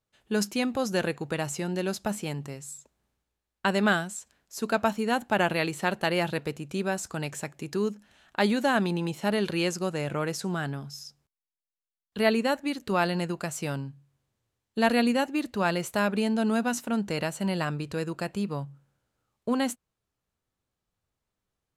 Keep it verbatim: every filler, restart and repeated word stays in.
los tiempos de recuperación de los pacientes. Además, su capacidad para realizar tareas repetitivas con exactitud ayuda a minimizar el riesgo de errores humanos. Realidad virtual en educación. La realidad virtual está abriendo nuevas fronteras en el ámbito educativo. Una